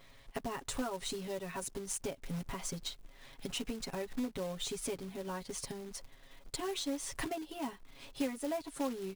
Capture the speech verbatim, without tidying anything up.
About twelve she heard her husband's step in the passage, and tripping to open the door, she said in her lightest tones, "Tertius, come in here. Here is a letter for you.